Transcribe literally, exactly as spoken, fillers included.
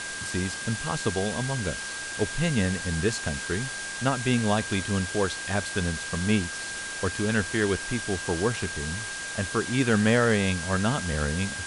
sees impossible among us. Opinion in this country, not being likely to enforce abstinence from meats, or to interfere with people for worshiping, and for either marrying or not marrying